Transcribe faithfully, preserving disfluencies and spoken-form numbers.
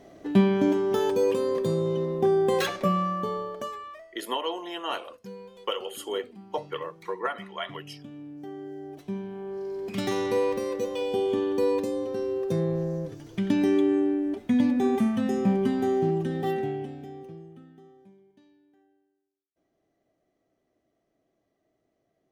is not only an island, but also a popular programming language.